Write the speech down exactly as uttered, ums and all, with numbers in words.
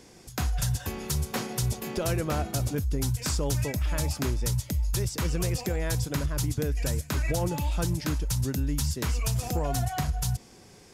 Dynamite, uplifting, soulful house music. This is a mix going out to them. Happy birthday. one hundred releases from